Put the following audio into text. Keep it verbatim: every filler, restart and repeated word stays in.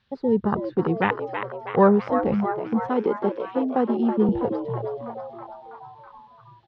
a box with a rat, or something, inside it that came by the Evening Post.